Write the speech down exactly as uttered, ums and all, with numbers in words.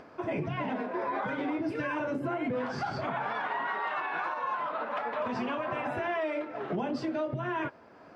Hey, but you need to stay out of the sun, bitch. Because you know what they say, once you go black,